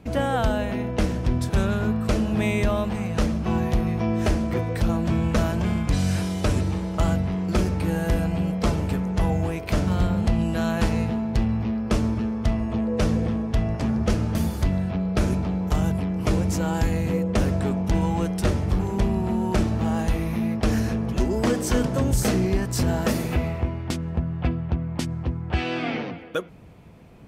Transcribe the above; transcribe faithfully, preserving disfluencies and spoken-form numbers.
ได้เธอคงไม่ยอมให้อภัยกับคำนั้นอึดอัดเหลือเกินต้องเก็บเอาไว้ข้างในอึดอัดหัวใจแต่ก็กลัวว่าจะพูดไปกลัวว่าจะต้องเสียใจ